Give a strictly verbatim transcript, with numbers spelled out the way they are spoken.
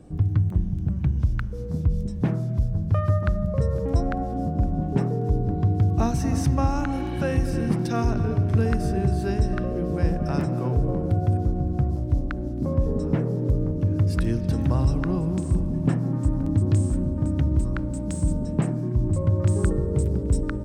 I see smiling faces, tired places everywhere I go. Still tomorrow.